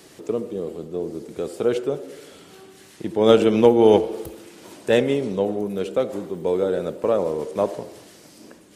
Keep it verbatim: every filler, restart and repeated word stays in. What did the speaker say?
Тръмп имахме дълга така среща и понеже много теми, много неща, които България е направила в НАТО,